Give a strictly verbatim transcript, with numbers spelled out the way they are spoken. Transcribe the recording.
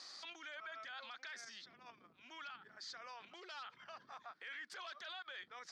Mboula Ebeka Makasi. Mboula. Shalom. Mboula. Héritier wa Talabe.